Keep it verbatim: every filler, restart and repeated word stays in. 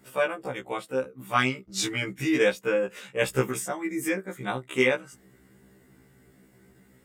feira, António Costa vem desmentir esta, esta versão e dizer que, afinal, quer